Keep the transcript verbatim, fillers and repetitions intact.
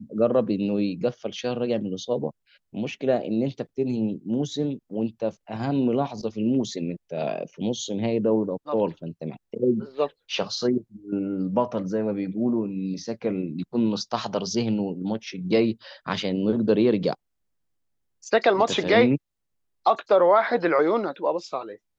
جرب انه يقفل شهر راجع من الاصابه. المشكله ان انت بتنهي موسم وانت في اهم لحظه في الموسم، انت في نص نهائي دوري الابطال، بالظبط. فانت محتاج بالظبط. شخصيه البطل زي ما بيقولوا، ان ساكا يكون مستحضر ذهنه الماتش الجاي عشان انه يقدر يرجع. ساكا انت الماتش الجاي فاهمني؟ اكتر واحد العيون هتبقى بص عليه.